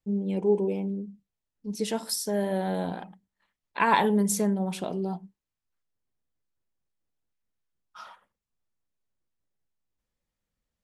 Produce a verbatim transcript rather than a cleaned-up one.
يا رورو يعني، انتي شخص آه، أعقل من سنه ما شاء الله.